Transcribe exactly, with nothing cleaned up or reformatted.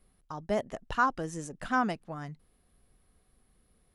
I'll bet that Papa's is a comic one.